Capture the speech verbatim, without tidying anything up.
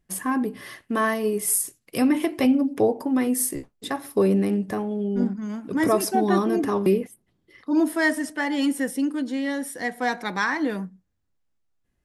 sabe? Mas eu me arrependo um pouco, mas já foi, né? Então, Uhum. o Mas me próximo conta ano, como, talvez. como foi essa experiência? Cinco dias, é, foi a trabalho?